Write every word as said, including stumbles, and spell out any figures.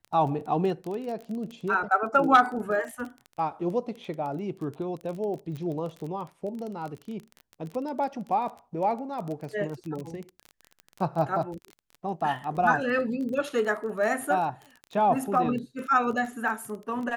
Aumentou e aqui não tinha. Ah, tava tão boa a conversa. Tá, eu vou ter que chegar ali, porque eu até vou pedir um lanche, tô numa fome danada aqui. Mas depois nós bate um papo, deu água na boca essa é, conversa, tá não, hein? Tá bom. Então tá, abraço. Valeu, viu? Gostei da conversa. Tá, tchau. Principalmente que falou desses assuntos tão